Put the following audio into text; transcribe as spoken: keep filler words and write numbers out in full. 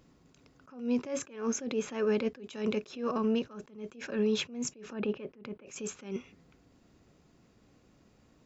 Commuters can also decide whether to join the queue or make alternative arrangements before they get to the taxi stand.